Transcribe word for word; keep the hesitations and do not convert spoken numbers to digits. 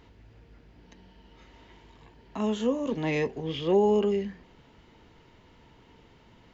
ажурные узоры